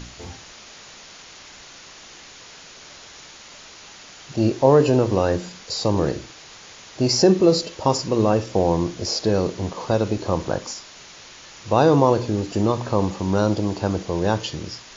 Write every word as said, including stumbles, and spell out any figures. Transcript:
The Origin of Life Summary. The simplest possible life form is still incredibly complex. Biomolecules do not come from random chemical reactions.